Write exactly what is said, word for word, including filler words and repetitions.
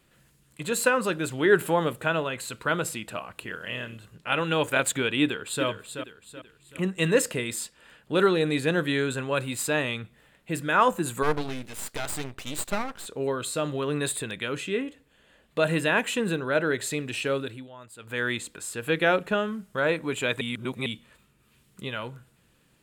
It just sounds like this weird form of kind of like supremacy talk here, and I don't know if that's good either. So, so in, in this case, literally in these interviews and what he's saying, his mouth is verbally discussing peace talks or some willingness to negotiate, but his actions and rhetoric seem to show that he wants a very specific outcome, right? Which I think, you know,